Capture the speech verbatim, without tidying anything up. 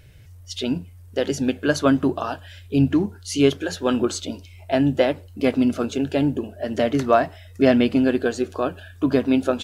string, that is mid plus one to r into ch plus one good string, and that getMin function can do, and that is why we are making a recursive call to getMin function.